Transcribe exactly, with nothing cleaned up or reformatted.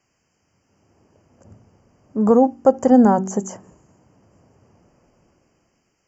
группа тринадцать